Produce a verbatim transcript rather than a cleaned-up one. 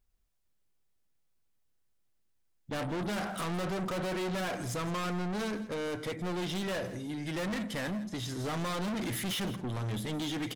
Ya burada anladığım kadarıyla zamanını e, teknolojiyle ilgilenirken işte zamanını efficient kullanıyorsun. İngilizce bir